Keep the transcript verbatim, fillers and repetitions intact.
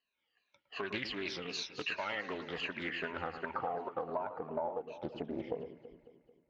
For these reasons, the triangle distribution has been called a lack of knowledge distribution.